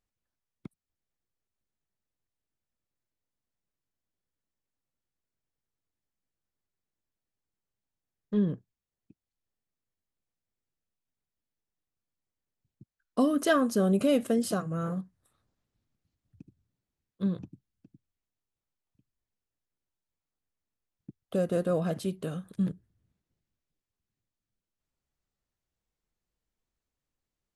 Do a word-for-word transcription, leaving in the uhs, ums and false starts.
嗯，哦，这样子哦，你可以分享吗？嗯，对对对，我还记得。嗯